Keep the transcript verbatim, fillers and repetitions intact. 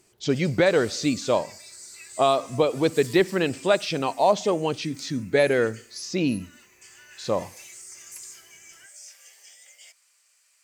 So you better see Saul. Uh, but with a different inflection, I also want you to better see Saul.